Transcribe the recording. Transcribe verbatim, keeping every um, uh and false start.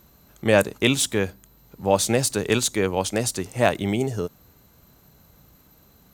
med at elske vores næste, elske vores næste her i menighed.